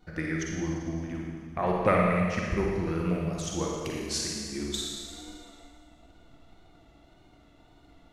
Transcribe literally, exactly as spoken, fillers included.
desde o orgulho, altamente proclamam a sua crença em Deus.